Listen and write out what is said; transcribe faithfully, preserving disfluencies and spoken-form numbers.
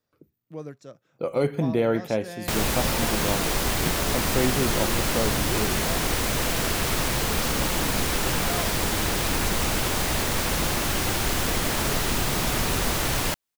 whether it's a... The open dairy Mustang, cases where customers are wrong and freezers off the frozen food.